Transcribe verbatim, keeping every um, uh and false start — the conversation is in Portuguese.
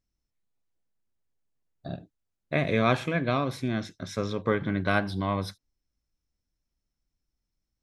É, eu acho legal, assim, as- essas oportunidades novas